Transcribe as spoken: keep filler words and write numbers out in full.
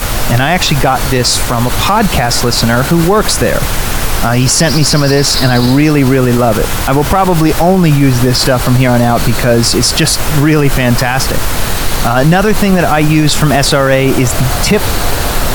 And I actually got this from a podcast listener who works there. Uh, he sent me some of this, and I really, really love it. I will probably only use this stuff from here on out because it's just really fantastic. Uh, another thing that I use from S R A is the tip